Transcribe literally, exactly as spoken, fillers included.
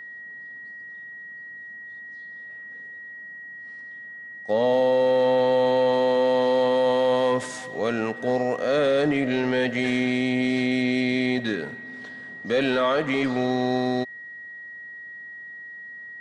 قاف والقرآن المجيد بل عجبوا